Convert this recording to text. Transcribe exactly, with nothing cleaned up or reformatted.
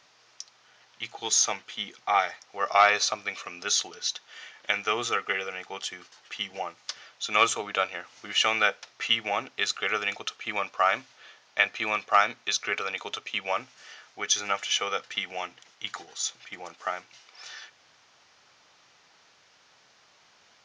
equals some pi, where I is something from this list, and those are greater than or equal to p one. So notice what we've done here. We've shown that p one is greater than or equal to p one prime, and p one prime is greater than or equal to p one, which is enough to show that p one equals p one prime.